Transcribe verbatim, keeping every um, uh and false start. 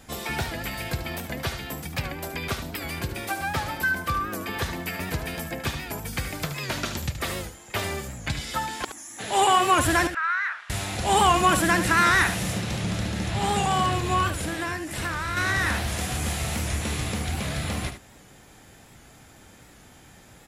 哦，莫斯兰卡！哦，莫斯兰卡！哦，莫斯兰卡！